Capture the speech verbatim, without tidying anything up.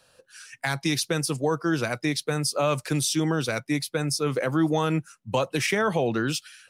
at the expense of workers, at the expense of consumers, at the expense of everyone but the shareholders.